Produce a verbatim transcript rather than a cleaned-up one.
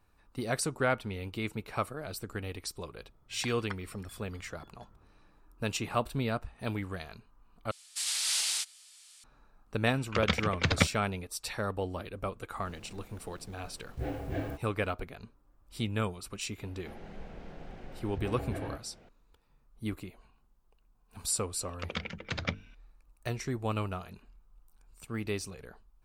The Exo grabbed me and gave me cover as the grenade exploded, shielding me from the flaming shrapnel. Then she helped me up, and we ran. The man's red drone was shining its terrible light about the carnage, looking for its master. He'll get up again. He knows what she can do. He will be looking for us. Yuki, I'm so sorry. Entry one oh nine. Three days later.